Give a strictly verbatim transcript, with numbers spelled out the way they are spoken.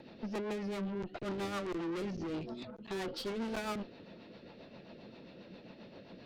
zimeze nk'uko nawe umeze, nta kibi nta